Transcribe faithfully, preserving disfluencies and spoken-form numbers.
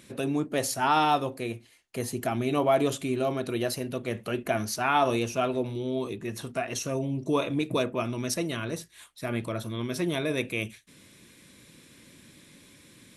estoy muy pesado, que, que si camino varios kilómetros ya siento que estoy cansado y eso es algo muy, que eso, está- eso es un, cue- mi cuerpo dándome señales, o sea, mi corazón dándome señales de que